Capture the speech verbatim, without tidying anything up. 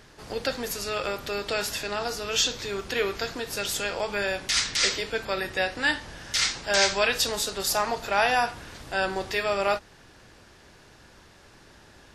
Utakmica, to, to jest finale, završiti u tri utakmice jer su obe ekipe kvalitetne. E, borit ćemo se do samog kraja, e, motiva vjerojatno